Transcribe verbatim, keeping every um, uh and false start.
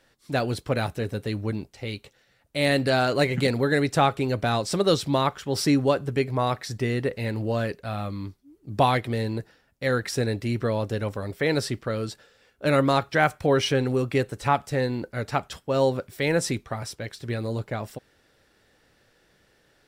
that was put out there that they wouldn't take. And uh, like, again, we're going to be talking about some of those mocks. We'll see what the big mocks did and what um, Bogman, Erickson, and Debro all did over on Fantasy Pros. In our mock draft portion, we'll get the top ten or top twelve fantasy prospects to be on the lookout for.